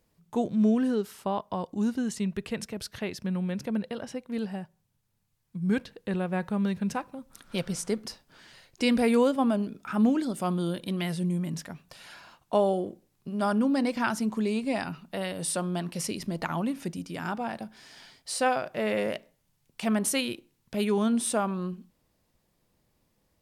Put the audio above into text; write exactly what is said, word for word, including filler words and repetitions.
god mulighed for at udvide sin bekendtskabskreds med nogle mennesker, man ellers ikke ville have mødt eller være kommet i kontakt med? Ja, bestemt. Det er en periode, hvor man har mulighed for at møde en masse nye mennesker. Og når nu man ikke har sine kollegaer, øh, som man kan ses med dagligt, fordi de arbejder, så øh, kan man se perioden som